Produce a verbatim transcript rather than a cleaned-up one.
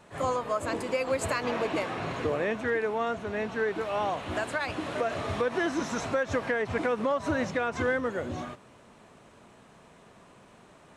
All of us, and today we're standing with them. So an injury to one is an injury to all. That's right. But, but this is a special case because most of these guys are immigrants.